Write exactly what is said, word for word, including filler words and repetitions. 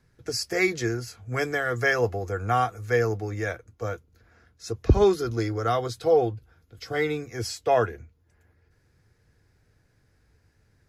The stages, when they're available, they're not available yet, but supposedly what I was told, the training is started.